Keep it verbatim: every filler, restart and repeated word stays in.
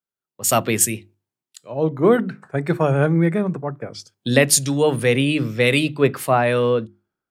What's up, A C? All good. Thank you for having me again on the podcast. Let's do a very, very quick fire